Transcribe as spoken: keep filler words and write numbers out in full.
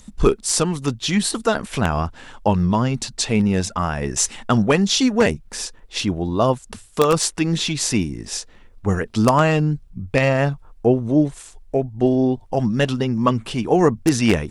put some of the juice of that flower on my Titania's eyes, and when she wakes, she will love the first thing she sees, were it lion, bear, or wolf, or bull, or meddling monkey, or a busy ape.